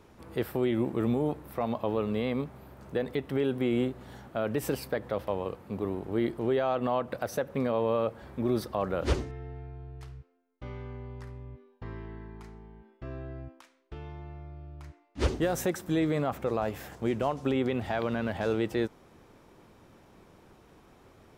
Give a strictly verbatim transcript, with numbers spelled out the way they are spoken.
If we remove from our name, then it will be uh, disrespect of our Guru. We, we are not accepting our Guru's order. Yeah, Sikhs believe in afterlife. We don't believe in heaven and hell, which is